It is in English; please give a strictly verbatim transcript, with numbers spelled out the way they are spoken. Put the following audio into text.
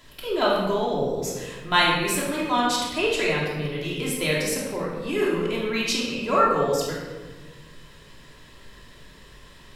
Speaking of goals, my recently launched Patreon community is there to support you in reaching your goals for